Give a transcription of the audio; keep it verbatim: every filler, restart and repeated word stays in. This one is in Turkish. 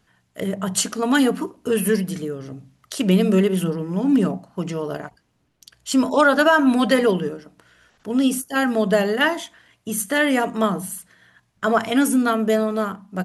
E, açıklama yapıp özür diliyorum. Ki benim böyle bir zorunluluğum yok hoca olarak. Şimdi orada ben model oluyorum. Bunu ister modeller, ister yapmaz. Ama en azından ben ona bak